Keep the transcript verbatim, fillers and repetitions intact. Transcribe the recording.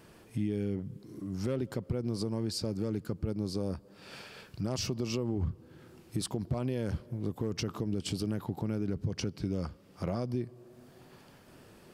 je velika prednost za Novi Sad, velika prednost za našu državu. Iz kompanije za koju očekujem da će za nekoliko nedelja početi da radi,